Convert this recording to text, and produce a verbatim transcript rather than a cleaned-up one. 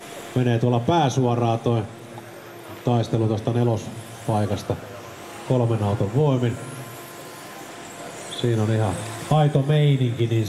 menee tuolla pääsuoraa toi taistelu tuosta nelospaikasta kolmen auton voimin. Siinä on ihan aito meininki niin